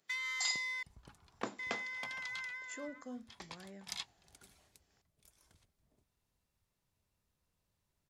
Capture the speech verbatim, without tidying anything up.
пчелка майя.